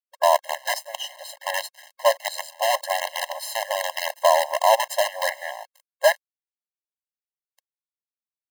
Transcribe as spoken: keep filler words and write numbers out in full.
uh, this thing she disappears. Clark gets his military to be able to see her and be able to follow her. I will tell you right now, that